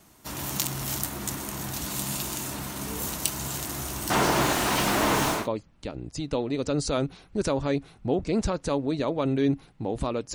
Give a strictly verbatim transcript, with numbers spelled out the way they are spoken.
個人知道呢個真相，呢就係冇警察就會有混亂，冇法律